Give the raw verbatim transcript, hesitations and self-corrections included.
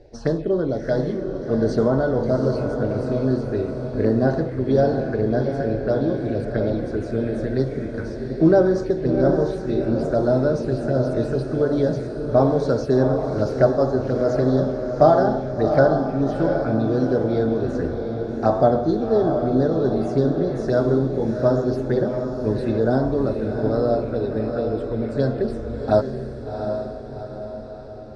Centro de la calle, donde se van a alojar las instalaciones de drenaje pluvial, drenaje sanitario y las canalizaciones eléctricas. Una vez que tengamos eh, instaladas estas, estas tuberías, vamos a hacer las capas de terracería para dejar incluso a nivel de riego de cero. A partir del primero de diciembre se abre un compás de espera, considerando la temporada alta de venta de los comerciantes.